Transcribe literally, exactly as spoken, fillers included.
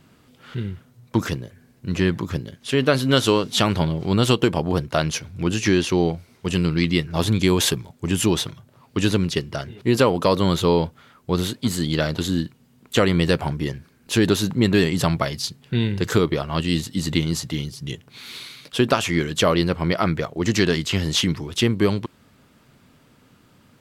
嗯，不可能，你觉得不可能？所以，但是那时候相同的，我那时候对跑步很单纯，我就觉得说，我就努力练，老师你给我什么，我就做什么，我就这么简单。因为在我高中的时候，我都是一直以来都是教练没在旁边，所以都是面对着一张白纸的课表，然后就一直一直练，一直练，一直练。所以大学有了教练在旁边按表，我就觉得已经很幸福了。今天不用